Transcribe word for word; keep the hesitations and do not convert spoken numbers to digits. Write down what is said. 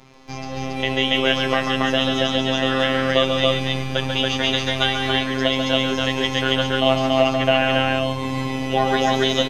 In the U S Department of Interior, clothing, the t-shirt is nine hundred eight thousand signatures lost crocodile. More recently,